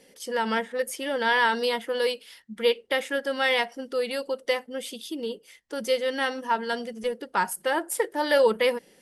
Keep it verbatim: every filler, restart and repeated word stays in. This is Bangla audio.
ছিল, আমার আসলে ছিল না। আর আমি আসলে ওই ব্রেডটা আসলে তোমার এখন তৈরিও করতে এখনো শিখিনি। তো যে জন্য আমি ভাবলাম যে যেহেতু পাস্তা আছে তাহলে ওটাই